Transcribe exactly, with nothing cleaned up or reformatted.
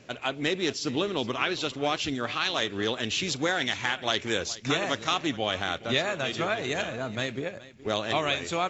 Uh, maybe it's subliminal, but I was just watching your highlight reel, and she's wearing a hat like this, kind yeah. of a copy boy hat. That's yeah, that's right. Yeah, that may be it. Well, anyway. All right, so I'm